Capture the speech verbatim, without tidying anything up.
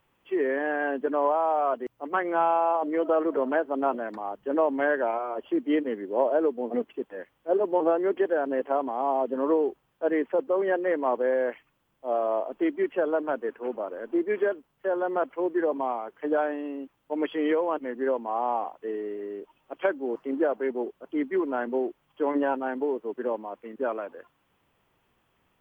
ရှိရင်ကျွန်တော်ကအမိုင်ငါအမျိုးသားလူတော်မဲဆန္ဒနယ်မှာကျွန်တော်မဲကရှိပြေးနေပြီပေါ့အဲ့လိုပုံစံမျိုးဖြစ်တယ်အဲ့လိုပုံစံမျိုးဖြစ်တဲ့အနေထားမှာကျွန်တော်တို့အဲ့ဒီဆက်သုံးရက်နေ့မှာပဲအာအတည်ပြုချက်လက်မှတ်တွေထိုးပါတယ်အတည်ပြုချက်ချက်လက်မှတ်ထိုးပြီးတော့မှခရိုင်ကော်မရှင်ရုံးကနေပြီးတော့မှဒီအထက်ကိုတင်ပြပေးဖို့အတည်ပြုနိုင်ဖို့ကြော်ညာနိုင်ဖို့ဆိုပြီးတော့မှတင်ပြလိုက်တယ်